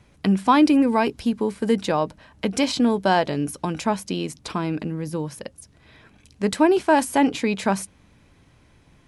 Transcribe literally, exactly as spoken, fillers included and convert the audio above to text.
and finding the right people for the job additional burdens on trustees' time and resources. The twenty-first century trust